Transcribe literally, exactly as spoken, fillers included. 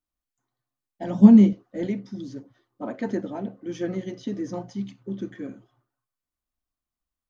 Elle renaît, elle épouse, dans la cathédrale, le jeune héritier des antiques Hautecoeur.